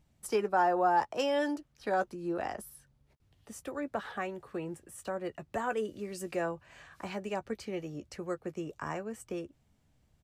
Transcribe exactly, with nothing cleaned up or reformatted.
state of Iowa and throughout the U S. The story behind Queens started about eight years ago. I had the opportunity to work with the Iowa State